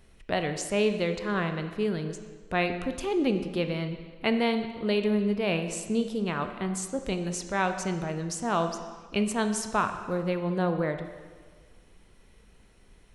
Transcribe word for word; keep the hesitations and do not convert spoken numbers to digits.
Better save their time and feelings by pretending to give in, and then, later in the day, sneaking out and slipping the sprouts in by themselves in some spot where they will know where to